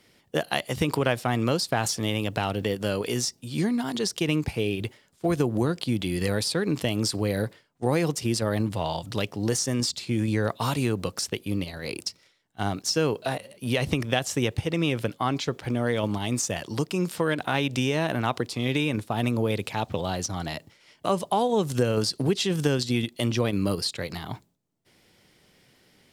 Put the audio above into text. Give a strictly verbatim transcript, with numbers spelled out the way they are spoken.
I think what I find most fascinating about it, though, is you're not just getting paid for the work you do. There are certain things where royalties are involved, like listens to your audiobooks that you narrate. Um, so uh, yeah, I think that's the epitome of an entrepreneurial mindset, looking for an idea and an opportunity and finding a way to capitalize on it. Of all of those, which of those do you enjoy most right now?